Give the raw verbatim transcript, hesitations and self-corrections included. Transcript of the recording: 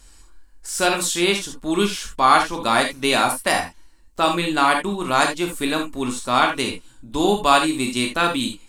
सर्वश्रेष्ठ पुरुष पार्श्व गायक दे आस्तै तमिलनाडु राज्य फिल्म पुरस्कार दे दो बारी विजेता बी